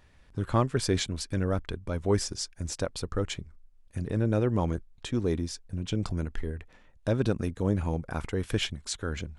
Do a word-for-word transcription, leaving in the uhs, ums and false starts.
Their conversation was interrupted by voices and steps approaching, and in another moment two ladies and a gentleman appeared, evidently going home after a fishing excursion.